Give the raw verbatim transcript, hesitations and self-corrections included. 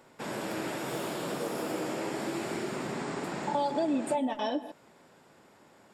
哦，那你在南